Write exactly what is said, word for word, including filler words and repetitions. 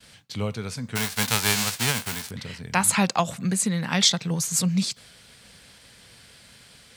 die Leute das in Königswinter sehen, was wir in Königswinter sehen. Das halt auch ein bisschen in der Altstadt los ist und nicht